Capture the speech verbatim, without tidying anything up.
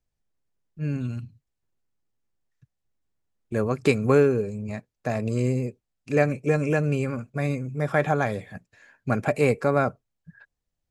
อืมหรือว่าเก่งเวอร์อย่างเงี้ยแต่อันนี้เรื่องเรื่องเรื่องนี้ไม่ไม่ค่อยเท่าไหร่ครับเหมือนพระเอกก็แบบ